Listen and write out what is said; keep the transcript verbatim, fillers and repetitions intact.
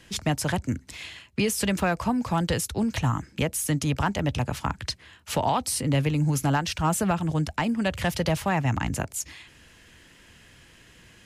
nicht mehr zu retten. Wie es zu dem Feuer kommen konnte, ist unklar. Jetzt sind die Brandermittler gefragt. Vor Ort in der Willinghusener Landstraße waren rund hundert Kräfte der Feuerwehr im Einsatz.